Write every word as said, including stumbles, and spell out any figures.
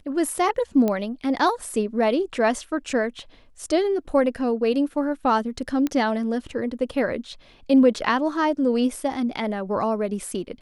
It was Sabbath morning, and Elsie, ready, dressed for church, stood in the portico waiting for her father to come down and lift her into the carriage, in which Adelheid, Louisa, and Enna were already seated.